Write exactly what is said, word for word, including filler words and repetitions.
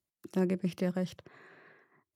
da gebe ich dir recht.